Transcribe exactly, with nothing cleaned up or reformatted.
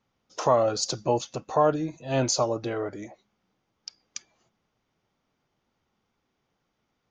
Prize to both the party and Solidarity.